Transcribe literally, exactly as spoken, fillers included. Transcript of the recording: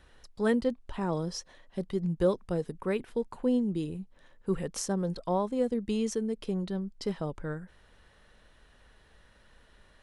splendid palace had been built by the grateful queen bee, who had summoned all the other bees in the kingdom to help her.